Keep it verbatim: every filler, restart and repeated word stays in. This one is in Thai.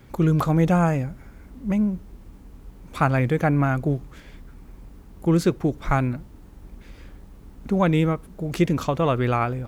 กูลืมเขาไม่ได้อะแม่งผ่านอะไรด้วยกันมากูกูรู้สึกผูกพันทุกวันนี้แบบกูคิดถึงเขาตลอดเวลาเลย